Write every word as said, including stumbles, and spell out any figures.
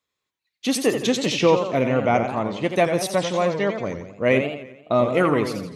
Just to, just to show up at an aerobaticon, you have to have a specialized airplane, right? Um, air racing.